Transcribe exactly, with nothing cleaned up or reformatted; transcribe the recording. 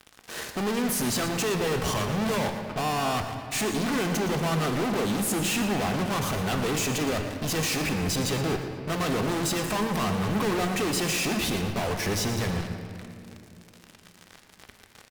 那么因此，像这位朋友啊、呃，是一个人住的话呢，如果一次吃不完的话，很难维持这个一些食品的新鲜度。那么有没有一些方法能够让这些食品保持新鲜呢？